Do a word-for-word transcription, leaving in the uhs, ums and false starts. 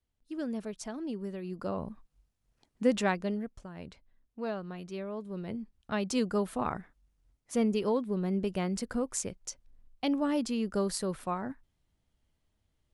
You will never tell me whither you go." The dragon replied, "Well, my dear old woman, I do go far." Then the old woman began to coax it. "And why do you go so far?"